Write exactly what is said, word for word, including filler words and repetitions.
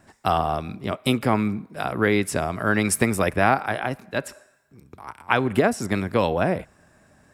um, you know, income uh, rates, um, earnings, things like that, I, I that's I would guess is going to go away.